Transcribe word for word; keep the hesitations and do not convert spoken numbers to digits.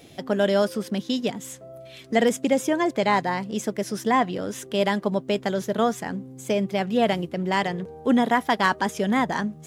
coloreó sus mejillas. La respiración alterada hizo que sus labios, que eran como pétalos de rosa, se entreabrieran y temblaran. Una ráfaga apasionada